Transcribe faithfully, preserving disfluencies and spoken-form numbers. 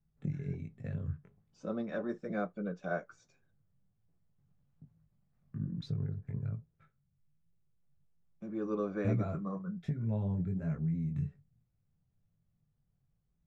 D eight down. Summing everything up in a text. Mm, summing everything up. Maybe a little vague at the moment. Too long did not read.